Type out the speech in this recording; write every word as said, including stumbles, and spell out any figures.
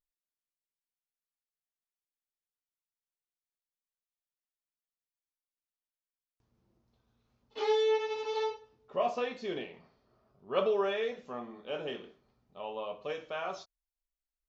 Cross-eye tuning, Rebel Raid from Ed Haley. I'll uh, play it fast.